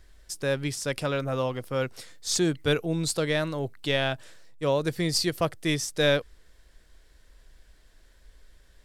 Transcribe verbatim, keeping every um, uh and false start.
Vissa kallar den här dagen för superonsdagen och eh, ja, det finns ju faktiskt... Eh,